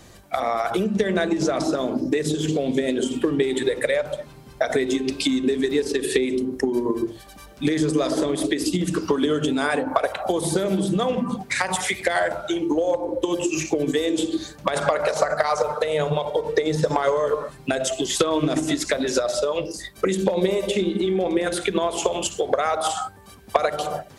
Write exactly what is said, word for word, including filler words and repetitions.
a internalização desses convênios por meio de decreto. Acredito que deveria ser feito por legislação específica, por lei ordinária, para que possamos não ratificar em bloco todos os convênios, mas para que essa casa tenha uma potência maior na discussão, na fiscalização, principalmente em momentos que nós somos cobrados para que